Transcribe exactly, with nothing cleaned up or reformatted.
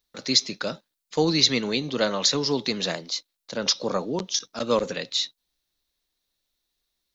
artística fou disminuint durant els seus últims anys transcorreguts a Dordrecht.